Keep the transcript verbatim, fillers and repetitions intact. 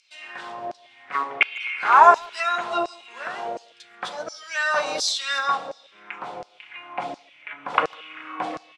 I feel the weight generation.